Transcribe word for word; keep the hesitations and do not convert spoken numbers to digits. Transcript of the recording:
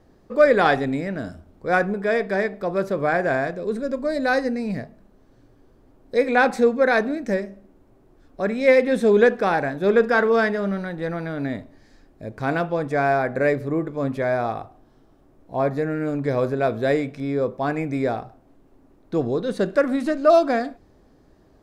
कोई इलाज नहीं है ना। कोई आदमी कहे कहे कब्र से फ़ायदा है तो उसका तो कोई इलाज नहीं है। एक लाख से ऊपर आदमी थे और ये है जो सहूलतकार हैं। सहूलतकार वो हैं जो उन्होंने जिन्होंने उन्हें खाना पहुंचाया, ड्राई फ्रूट पहुंचाया और जिन्होंने उनकी हौसला अफजाई की और पानी दिया, तो वो तो सत्तर फीसद लोग हैं।